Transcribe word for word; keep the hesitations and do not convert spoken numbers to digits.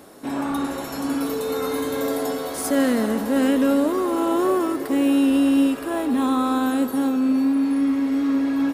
सर्वलोकैकनाथम्